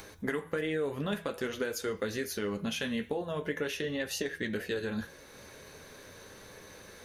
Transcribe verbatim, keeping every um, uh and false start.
Группа Рио вновь подтверждает свою позицию в отношении полного прекращения всех видов ядерных